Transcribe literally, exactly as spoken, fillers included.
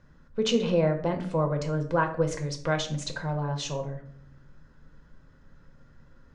Richard Hare bent forward till his black whiskers brushed Mister Carlyle's shoulder.